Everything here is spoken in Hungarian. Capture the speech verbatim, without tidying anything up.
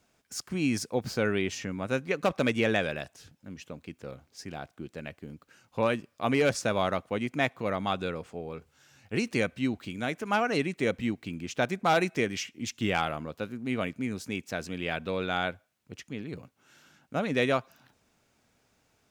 Squeeze Observation-ban, tehát kaptam egy ilyen levelet, nem is tudom kitől, Szilárd küldte nekünk, hogy ami össze van rakva, hogy itt mekkora mother of all. Retail puking, na itt már van egy retail puking is, tehát itt már a retail is, is kiáramlott, tehát mi van itt, mínusz négyszáz milliárd dollár, vagy csak millió? Na mindegy, a